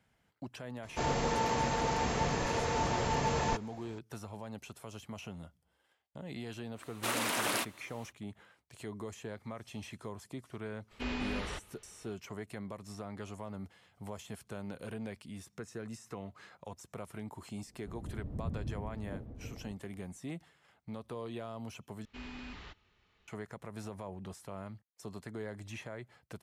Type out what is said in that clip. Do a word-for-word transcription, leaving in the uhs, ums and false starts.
uczenia się, by mogły te zachowania przetwarzać maszyny. No i jeżeli na przykład wyglądają takie książki takiego gościa jak Marcin Sikorski, który jest człowiekiem bardzo zaangażowanym właśnie w ten rynek i specjalistą od spraw rynku chińskiego, który bada działanie sztucznej inteligencji, no to ja muszę powiedzieć, człowieka prawie zawału dostałem co do tego, jak dzisiaj te